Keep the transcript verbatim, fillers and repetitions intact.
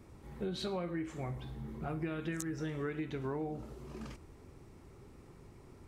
And so I reformed. I've got everything ready to roll.